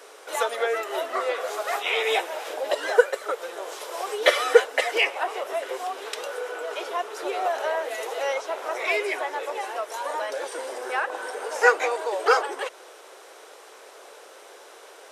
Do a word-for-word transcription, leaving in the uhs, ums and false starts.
Ich hab hier, äh, ich hab was in seiner Box, glaube ich. Ja?